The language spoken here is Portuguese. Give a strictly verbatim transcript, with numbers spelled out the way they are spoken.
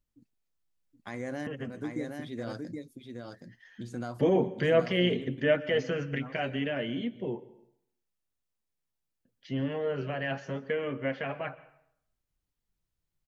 Aí era, era Aí doideira era, fugir era dela, cara. doideira fugir dela, cara. A gente andava, Pô, a gente pior andava que, fugindo, pior que essas brincadeiras aí, pô, tinha umas variações que eu, que eu achava bacana.